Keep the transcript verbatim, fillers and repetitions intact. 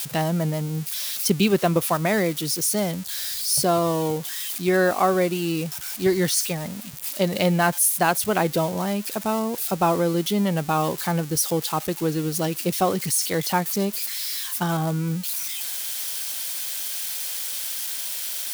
them, and then to be with them before marriage is a sin. So you're already you're you're scaring me, and and that's that's what I don't like about about religion and about kind of this whole topic. Was it was like it felt like a scare tactic. Um,